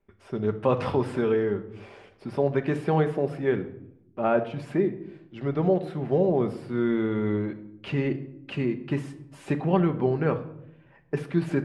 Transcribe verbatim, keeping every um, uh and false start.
Ce n'est pas trop sérieux. Ce sont des questions essentielles. Bah, tu sais, je me demande souvent euh, ce qu'est, qu'est- qu'est- c'est quoi le bonheur? Est-ce que c'est